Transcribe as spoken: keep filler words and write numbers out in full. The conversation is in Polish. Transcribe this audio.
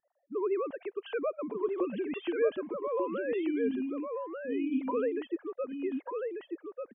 No bo nie ma takie potrzeba tam, bo nie ma rzeczywiście, przepraszam, powolone i rzeczy powolone i kolejność tych notatek jest, kolejność tych notatek